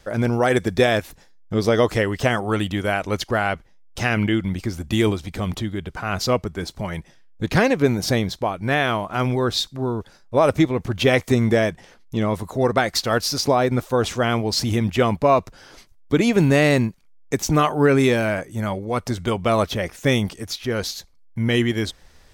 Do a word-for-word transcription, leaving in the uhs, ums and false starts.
And then right at the death, it was like, okay, we can't really do that. Let's grab Cam Newton because the deal has become too good to pass up at this point. They're kind of in the same spot now, and we're we're a lot of people are projecting that, you know, if a quarterback starts to slide in the first round, we'll see him jump up. But even then, it's not really a, you know, what does Bill Belichick think? It's just maybe this